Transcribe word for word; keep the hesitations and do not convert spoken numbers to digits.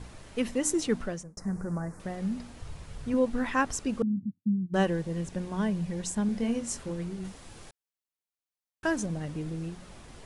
If this is your present temper, my friend, you will perhaps be glad to see a letter that has been lying here some days for you. Cousin, I believe.